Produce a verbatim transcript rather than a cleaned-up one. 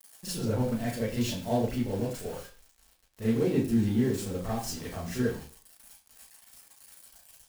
This was the hope and expectation all the people looked for. They waited through the years for the prophecy to come true.